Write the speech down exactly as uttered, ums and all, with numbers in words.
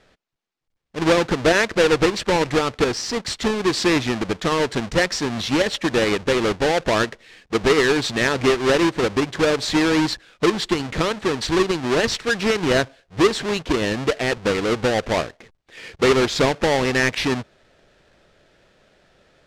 And welcome back. Baylor baseball dropped a six two decision to the Tarleton Texans yesterday at Baylor Ballpark. The Bears now get ready for a Big twelve series hosting conference-leading West Virginia this weekend at Baylor Ballpark. Baylor softball in action